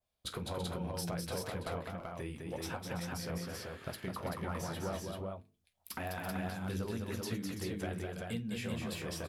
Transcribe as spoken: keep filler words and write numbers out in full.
come home, come home and started talking about, about the, the what's happening, so, so that's been quite nice as well. As well. Uh, and uh, there's a link to the event in the show notes.